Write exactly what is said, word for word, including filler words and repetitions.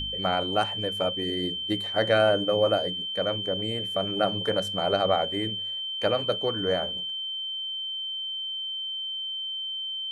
مع اللحن، فبيديك حاجة اللي هو لا الكلام جميل، فأنا لا ممكن أسمع لها بعدين. الكلام ده كله يعني.